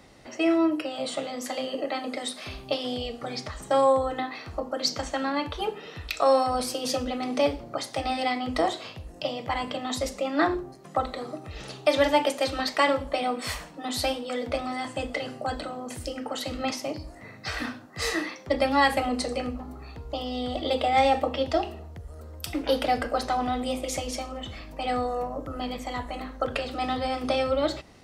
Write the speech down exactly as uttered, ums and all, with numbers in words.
que suelen salir granitos eh, por esta zona o por esta zona de aquí, o si simplemente pues tenéis granitos eh, para que no se extiendan por todo. Es verdad que este es más caro, pero uff, no sé, yo lo tengo de hace tres, cuatro, cinco, seis meses. Lo tengo de hace mucho tiempo. Eh, le queda ya poquito y creo que cuesta unos dieciséis euros, pero merece la pena porque es menos de veinte euros